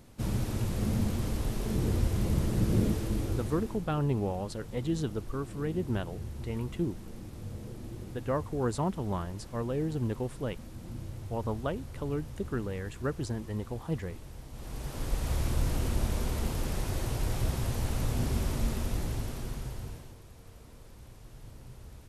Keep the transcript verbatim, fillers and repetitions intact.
The vertical bounding walls are edges of the perforated metal containing tube. The dark horizontal lines are layers of nickel flake, while the light-colored thicker layers represent the nickel hydrate.